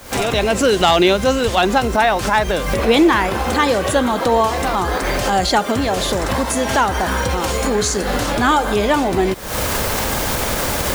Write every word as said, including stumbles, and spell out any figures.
有两个是老牛，这是晚上才有开的。原来它有这么多哈呃小朋友所不知道的啊故事，然后也让我们。